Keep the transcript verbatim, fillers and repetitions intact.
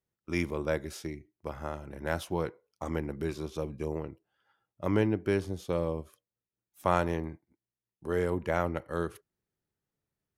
leave a legacy behind. And that's what I'm in the business of doing. I'm in the business of finding real down to earth